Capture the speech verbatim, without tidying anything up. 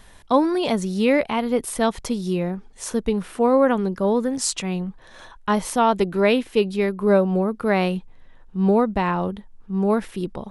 Only as year added itself to year, slipping forward on the golden stream, I saw the gray figure grow more gray, more bowed, more feeble.